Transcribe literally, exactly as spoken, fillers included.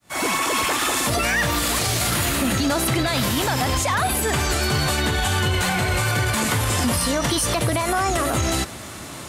敵の少ない今がチャンス。虫置きしてくれないやろ。